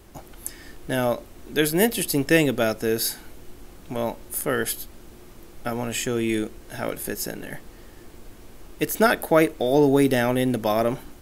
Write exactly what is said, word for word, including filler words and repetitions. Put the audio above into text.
Now, there's an interesting thing about this. Well, first, I want to show you how it fits in there. It's not quite all the way down in the bottom.